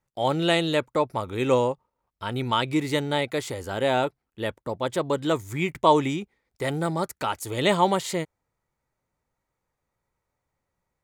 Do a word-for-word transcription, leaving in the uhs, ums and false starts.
Online laptop मागयलो आनी मागीर जेन्ना एका शेजाऱ्याक लॅपटॉपाच्या बदला वीट पावली तेन्ना मात कांचवेलें हांव मातशें.